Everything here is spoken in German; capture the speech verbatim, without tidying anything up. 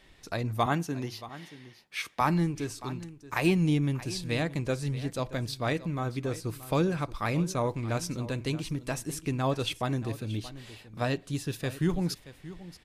Ein wahnsinnig, ein wahnsinnig spannendes, spannendes und einnehmendes Werk, in das ich mich jetzt auch beim zweiten Mal wieder so voll hab reinsaugen lassen. Und dann denke ich mir, das ist genau das Spannende für mich, weil diese Verführungs